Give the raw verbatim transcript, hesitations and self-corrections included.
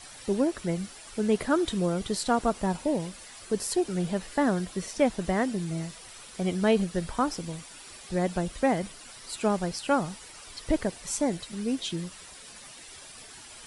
The workmen, when they come tomorrow to stop up that hole, would certainly have found the stiff abandoned there, and it might have been possible, thread by thread, straw by straw, to pick up the scent and reach you.